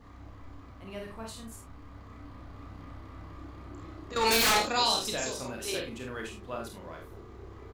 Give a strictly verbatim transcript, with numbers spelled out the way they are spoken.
Any other questions? What's the status on that second generation plasma rifle?